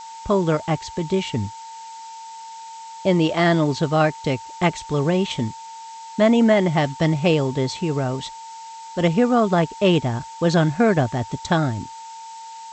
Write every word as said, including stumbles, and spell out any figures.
polar expedition. In the annals of Arctic exploration, many men have been hailed as heroes, but a hero like Ada was unheard of at the time.